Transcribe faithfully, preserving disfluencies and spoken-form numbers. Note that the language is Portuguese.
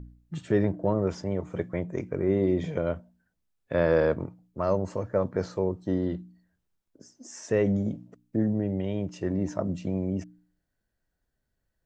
de vez em quando, assim, eu frequento a igreja, é, mas eu não sou aquela pessoa que segue firmemente ali, sabe, de ir em missa